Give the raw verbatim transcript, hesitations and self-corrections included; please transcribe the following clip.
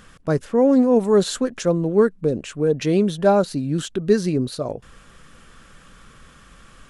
by throwing over a switch on the workbench where James Darcy used to busy himself.